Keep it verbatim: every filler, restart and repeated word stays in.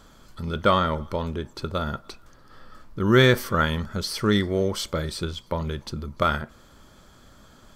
and the dial bonded to that. The rear frame has three wall spacers bonded to the back.